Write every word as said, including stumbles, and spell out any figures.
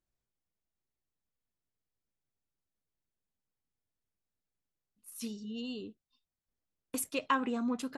Sí, es que habría mucho